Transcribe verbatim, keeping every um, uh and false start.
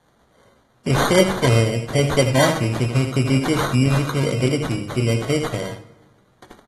The sorcerer takes advantage of his prodigious musical abilities to locate her.